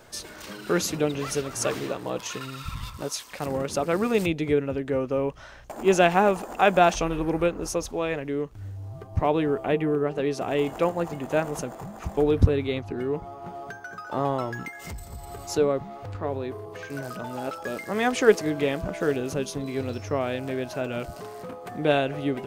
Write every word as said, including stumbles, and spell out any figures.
First two dungeons didn't excite me that much, and that's kind of where I stopped. I really need to give it another go, though, because I have, I bashed on it a little bit in this Let's Play, and I do probably, I do regret that, because I don't like to do that unless I've fully played a game through. Um, so I probably shouldn't have done that, but, I mean, I'm sure it's a good game. I'm sure it is. I just need to give it another try, and maybe I just had a bad view of